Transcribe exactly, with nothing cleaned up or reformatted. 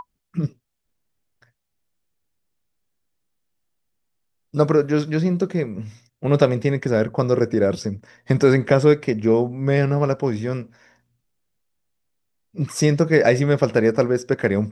No, pero yo, yo siento que uno también tiene que saber cuándo retirarse. Entonces, en caso de que yo me dé una mala posición, siento que ahí sí me faltaría, tal vez pecaría un